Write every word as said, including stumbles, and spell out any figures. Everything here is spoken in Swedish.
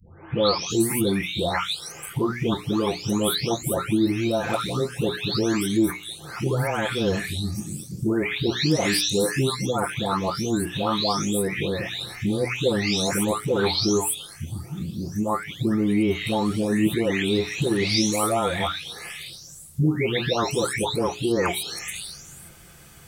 Med olika sjukdomsförlopp som är kopplat till apotekspedologi. Det här är speciellt uppmärksammat nu i samband med nedstängningar. De har fått maskulin från Helidelli till Himalaya. Mycket är ganska speciellt.